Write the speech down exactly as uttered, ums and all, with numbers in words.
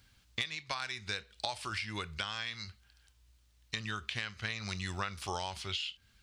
Anybody that offers you a dime in your campaign when you run for office,